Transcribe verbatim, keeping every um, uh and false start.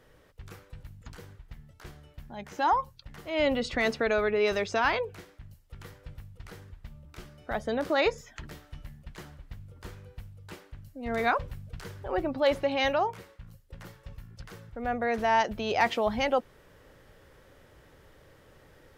Like so. And just transfer it over to the other side. Press into place. Here we go. And we can place the handle. Remember that the actual handle